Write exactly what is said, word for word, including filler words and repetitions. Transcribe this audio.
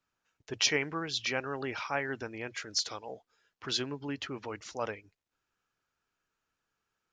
The chamber is generally higher than the entrance tunnel, presumably to avoid flooding.